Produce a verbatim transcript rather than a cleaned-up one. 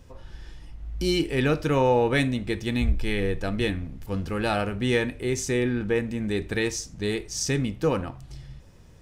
Y el otro bending que tienen que también controlar bien es el bending de tres de semitono.